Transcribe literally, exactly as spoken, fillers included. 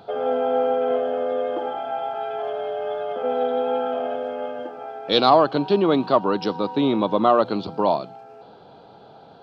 In our continuing coverage of the theme of Americans abroad,